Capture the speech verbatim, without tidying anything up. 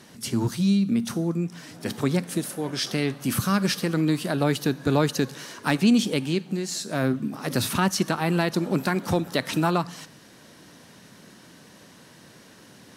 Theorie, Methoden, das Projekt wird vorgestellt, die Fragestellung erleuchtet, beleuchtet, ein wenig Ergebnis, äh, das Fazit der Einleitung und dann kommt der Knaller.